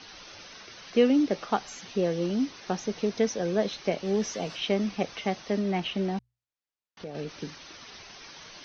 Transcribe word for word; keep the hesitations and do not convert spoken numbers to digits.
During the court's hearing, prosecutors alleged that Wu's actions had threatened national security.